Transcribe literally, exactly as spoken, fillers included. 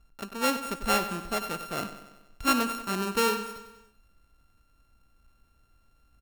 A great surprise and pleasure, sir. Promise I'm engaged.